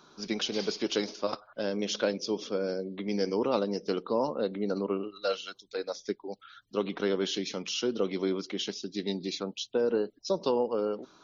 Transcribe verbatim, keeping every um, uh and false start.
zwiększenia bezpieczeństwa mieszkańców gminy Nur, ale nie tylko. Gmina Nur leży tutaj na styku drogi krajowej sześćdziesiąt trzy, drogi wojewódzkiej sześćset dziewięćdziesiąt cztery. Są to